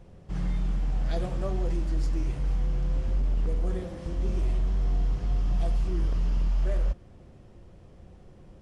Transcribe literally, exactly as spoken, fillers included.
I don't know what he just did, but whatever he did, I feel better.